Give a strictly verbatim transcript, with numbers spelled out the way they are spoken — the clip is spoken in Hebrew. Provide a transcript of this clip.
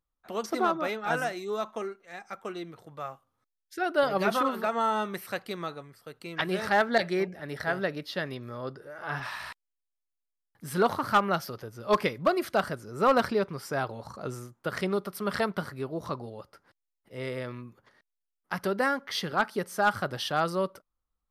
הפרויקטים הבאים הלאה יהיו הכל יהיה מחובר. בסדר, אבל שוב... גם המשחקים, אגב, משחקים... אני חייב להגיד, אני חייב להגיד שאני מאוד... זה לא חכם לעשות את זה. אוקיי, בוא נפתח את זה. זה הולך להיות נושא ארוך, אז תכינו את עצמכם, תחגרו חגורות. אתה יודע, כשרק יצאה החדשה הזאת,